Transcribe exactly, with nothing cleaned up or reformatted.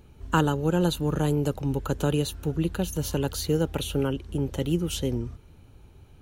Elabora l'esborrany de convocatòries públiques de selecció de personal interí docent.